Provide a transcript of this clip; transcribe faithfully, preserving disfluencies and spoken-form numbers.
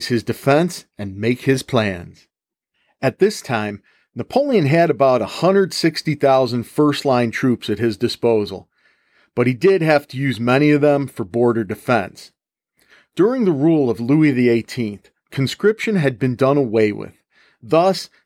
his defense and make his plans. At this time, Napoleon had about one hundred sixty thousand first-line troops at his disposal, but he did have to use many of them for border defense. During the rule of Louis the eighteenth, conscription had been done away with. Thus,